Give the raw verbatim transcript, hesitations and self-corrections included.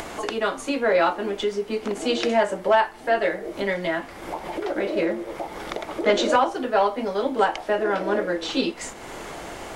that you don't see very often, which is, if you can see, she has a black feather in her neck, right here. And she's also developing a little black feather on one of her cheeks.